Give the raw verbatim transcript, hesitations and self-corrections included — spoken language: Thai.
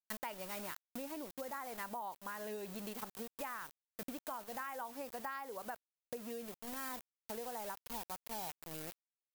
งานแต่งยังไงเนี่ยนี่ให้หนูช่วยได้เลยนะบอกมาเลยยินดีทำทุกอย่างเป็นพิธีกรก็ได้ร้องเพลงก็ได้หรือว่าแบบไปยืนอยู่ข้างหน้าเขาเรียกว่าอะไรรับแขกรับแขกอย่างนี้